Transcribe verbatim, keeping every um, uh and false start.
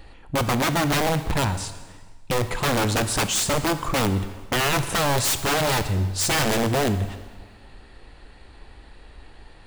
with the river running past, in colors of such simple creed, all things spring at him, sun and wind.